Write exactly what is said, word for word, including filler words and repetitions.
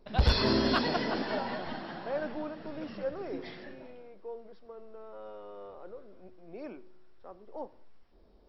Kaya nagulat tuloy si ano eh, si Congressman uh, ano, Neil. Sabi niya, oh,